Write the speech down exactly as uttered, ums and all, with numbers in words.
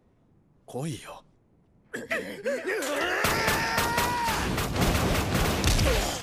来いよ。